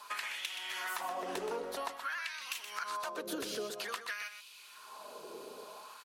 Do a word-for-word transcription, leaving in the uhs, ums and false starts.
Up in two shows, kill